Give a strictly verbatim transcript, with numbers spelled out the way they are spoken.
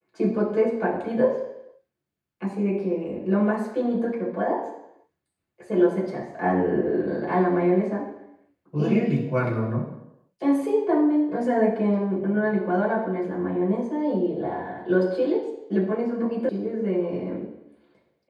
chipotes partidos, así de que lo más finito que puedas, se los echas al, a la mayonesa. Podría y, licuarlo, ¿no? Así también, o sea, de que en una licuadora pones la mayonesa y la, los chiles, le pones un poquito de chiles de